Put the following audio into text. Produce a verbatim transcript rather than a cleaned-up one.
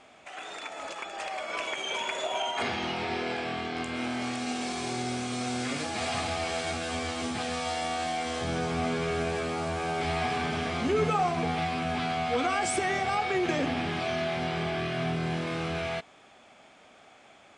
You know, when I say it, I mean it.